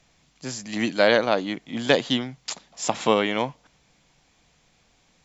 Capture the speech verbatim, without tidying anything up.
just leave it like that lah you you let him suffer you know